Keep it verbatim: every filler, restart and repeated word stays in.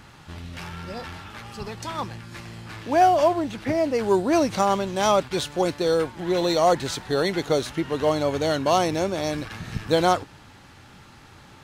Yep. So they're common. Well, over in Japan they were really common. Now at this point they really are disappearing because people are going over there and buying them, and they're not